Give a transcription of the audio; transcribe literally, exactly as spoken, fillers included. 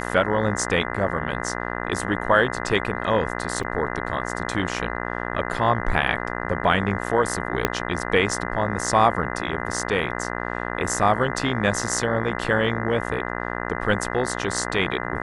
federal and state governments, is required to take an oath to support the Constitution, a compact, the binding force of which is based upon the sovereignty of the states, a sovereignty necessarily carrying with it the principles just stated with